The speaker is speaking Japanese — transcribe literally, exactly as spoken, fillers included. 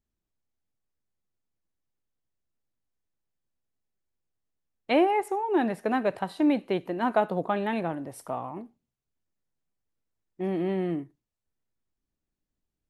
えー、そうなんですか。なんか多趣味って言って、なんかあと他に何があるんですか？うんうん。